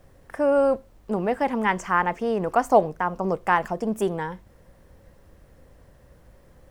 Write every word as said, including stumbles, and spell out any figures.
คือหนูไม่เคยทำงานช้านะพี่หนูก็ส่งตามกำหนดการเขาจริงๆนะ